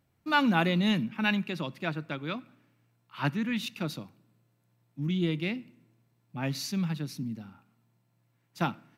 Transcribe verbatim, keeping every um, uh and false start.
마지막 날에는 하나님께서 어떻게 하셨다고요? 아들을 시켜서 우리에게 말씀하셨습니다. 자,